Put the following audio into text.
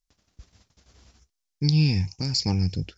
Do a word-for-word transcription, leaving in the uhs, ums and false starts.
Не, пасмурно тут.